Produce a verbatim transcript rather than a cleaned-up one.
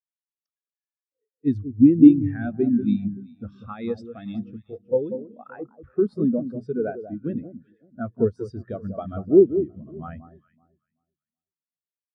Is winning having the, the highest financial portfolio? Well, I personally don't consider that to be winning. Now, of course, this is governed by my worldview. One of my